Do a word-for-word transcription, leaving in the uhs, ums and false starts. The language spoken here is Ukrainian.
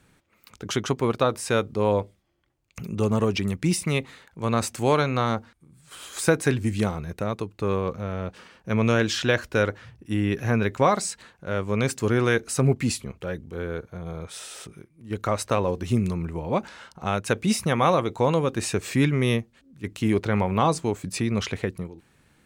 Так що, якщо повертатися до, до народження пісні, вона створена, все це львів'яни. Та? Тобто Еммануель Шлехтер і Генрік Варс, вони створили саму пісню, та, якби, яка стала от гімном Львова. А ця пісня мала виконуватися в фільмі, який отримав назву офіційно «Шляхетні голуби».